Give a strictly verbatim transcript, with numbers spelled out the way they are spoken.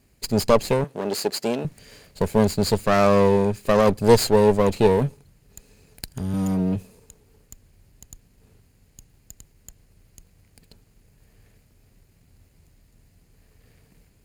steps here, one to sixteen. So for instance, if I, if I like this wave right here, um,